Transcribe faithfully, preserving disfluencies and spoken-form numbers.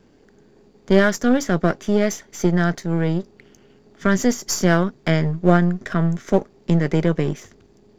There are stories about T S Sinnathuray, Francis Seow, and Wan Kam Fook in the database.